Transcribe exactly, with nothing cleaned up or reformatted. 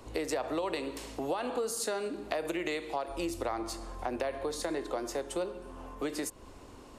is uploading one question every day for each branch, and that question is conceptual, which is